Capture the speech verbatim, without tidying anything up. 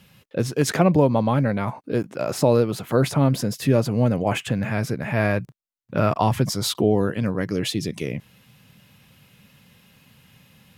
It's it's kind of blowing my mind right now. It, I saw that it was the first time since two thousand one that Washington hasn't had uh, offensive score in a regular season game.